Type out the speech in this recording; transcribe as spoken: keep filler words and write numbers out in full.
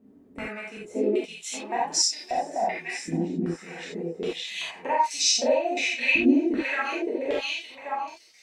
Der Medizin, Medizin, Medizin, Medizin, Praktisch jeder, jeder, jeder, jeder,